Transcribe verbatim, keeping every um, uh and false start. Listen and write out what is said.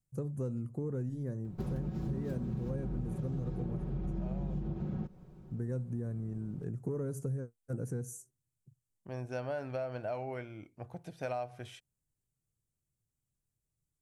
تفضل الكورة دي يعني فاهم، هي الهواية بالنسبة لنا رقم واحد. اه، بجد يعني ال- الكورة يا اسطى هي الأساس. من زمان بقى، من اول ما كنت بتلعب في الش...